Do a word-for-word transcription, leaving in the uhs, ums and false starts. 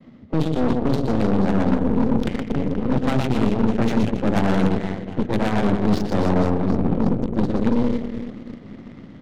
Questo, questo è un, è facile, facile superare, superare questo, questo limite.